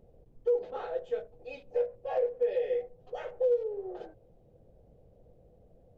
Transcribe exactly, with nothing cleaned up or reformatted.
Too much. It's perfect. Wahoo!